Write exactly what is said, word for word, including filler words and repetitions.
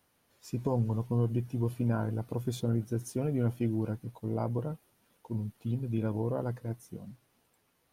Si pongono come obiettivo finale la professionalizzazione di una figura che collabora con un team di lavoro alla creazione.